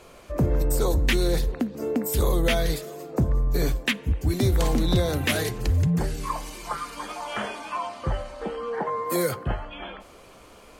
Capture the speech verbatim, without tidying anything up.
It's so good, so right. Yeah, we live and we learn, right? Yeah.